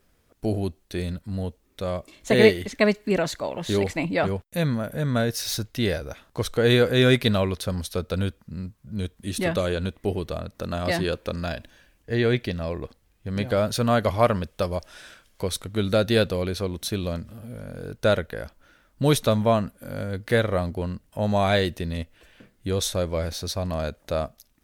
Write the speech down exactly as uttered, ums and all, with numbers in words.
puhuttiin, mutta Sä ei. Sä kävit Viroskoulussa, eikö niin? Joo. Joo. En, mä, en mä itse asiassa tiedä, koska ei, ei ole ikinä ollut semmoista, että nyt, nyt istutaan Joo. ja nyt puhutaan, että nämä Joo. asiat on näin. Ei ole ikinä ollut. Ja mikä Joo. se on aika harmittava, koska kyllä tämä tieto olisi ollut silloin äh, tärkeä. Muistan vaan äh, kerran, kun oma äitini jossain vaiheessa sanoi, että